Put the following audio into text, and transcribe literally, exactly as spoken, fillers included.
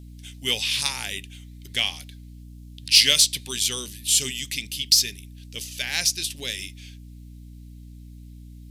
will hide God just to preserve it so you can keep sinning. The fastest way